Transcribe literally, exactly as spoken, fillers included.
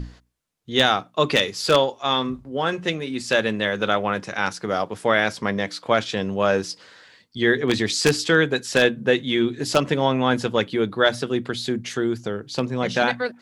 Yeah. Okay. So um, one thing that you said in there that I wanted to ask about before I ask my next question was your, it was your sister that said that you, something along the lines of like you aggressively pursued truth or something like she that. Never,